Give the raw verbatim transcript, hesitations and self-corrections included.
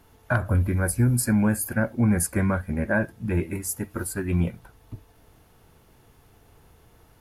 A continuación se muestra un esquema general de este procedimiento.